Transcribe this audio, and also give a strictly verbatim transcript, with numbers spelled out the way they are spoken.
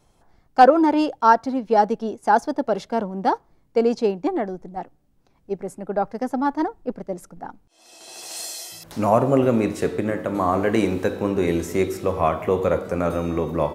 Coronary artery వ్యాధికి శాశ్వత పరిష్కారం ఉందా తెలియజేయండి అని అడుగుతున్నారు. ఈ ప్రశ్నకు డాక్టర్ గారి సమాధానం ఇప్పుడు తెలుసుకుందాం. నార్మల్గా మీరు చెప్పినట్టు ఆల్రెడీ ఇంతకుముందు ఎల్సిఎక్స్లో హార్ట్లో ఒక రక్తనాళంలో బ్లాక్